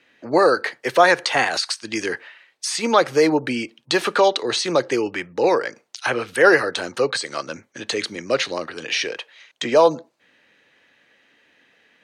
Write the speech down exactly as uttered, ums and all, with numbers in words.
work if I have tasks that either seem like they will be difficult or seem like they will be boring. I have a very hard time focusing on them, and it takes me much longer than it should. Do y'all